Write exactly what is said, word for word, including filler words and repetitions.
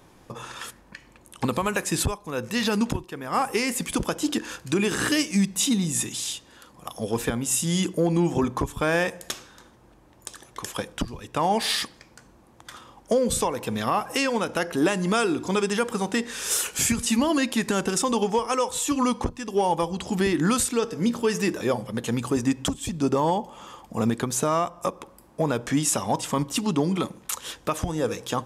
On a pas mal d'accessoires qu'on a déjà nous pour notre caméra et c'est plutôt pratique de les réutiliser. Voilà, on referme ici, on ouvre le coffret. Le coffret toujours étanche. On sort la caméra et on attaque l'animal qu'on avait déjà présenté furtivement mais qui était intéressant de revoir. Alors sur le côté droit, on va retrouver le slot micro S D. D'ailleurs, on va mettre la micro S D tout de suite dedans. On la met comme ça, hop, on appuie, ça rentre. Il faut un petit bout d'ongle, pas fourni avec. Hein.